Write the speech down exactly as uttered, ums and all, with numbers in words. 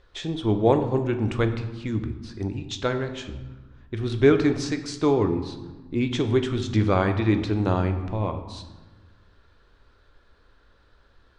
Dimensions were one hundred twenty cubits in each direction. It was built in six stories, each of which was divided into nine parts.